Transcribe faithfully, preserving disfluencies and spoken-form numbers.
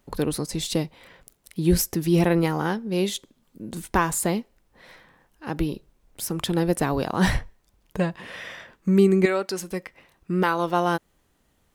ktorú som si ešte just vyhrňala, vieš, v páse, aby som čo najviac zaujala. Tá Mean Girl, čo sa tak malovala